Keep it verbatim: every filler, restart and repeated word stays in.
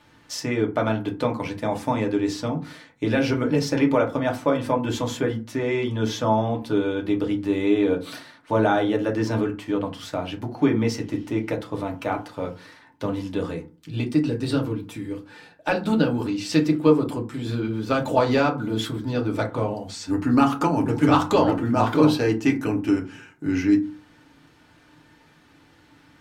C'est pas mal de temps quand j'étais enfant et adolescent. Et là, je me laisse aller pour la première fois à une forme de sensualité innocente, euh, débridée. Euh, voilà, il y a de la désinvolture dans tout ça. J'ai beaucoup aimé cet été quatre-vingt-quatre euh, dans l'île de Ré. L'été de la désinvolture. Aldo Naouri, c'était quoi votre plus euh, incroyable souvenir de vacances ? Le plus marquant. Le plus marquant. Le plus marquant, ça a été quand euh, j'ai